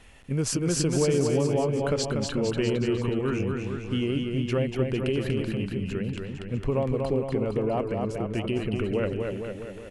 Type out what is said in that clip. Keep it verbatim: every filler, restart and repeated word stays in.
In the submissive way of one long accustomed to obey under coercion, he ate and drank what they gave him to eat and drink, and put on the cloak and other wrappings that they gave him to wear.